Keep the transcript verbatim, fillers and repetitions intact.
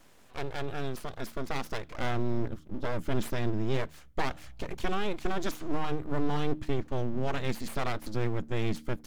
And, and, and it's, it's fantastic. Um, they'll finish the end of the year. But can I can I just remind, remind people what it is you set out to do with these fifty